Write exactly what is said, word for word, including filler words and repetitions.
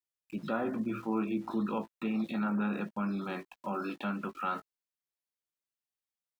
He died before he could obtain another appointment or return to France.